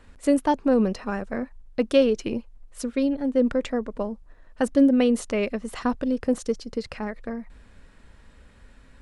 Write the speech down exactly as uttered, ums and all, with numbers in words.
Since that moment, however, a gaiety, serene and imperturbable, has been the mainstay of his happily constituted character.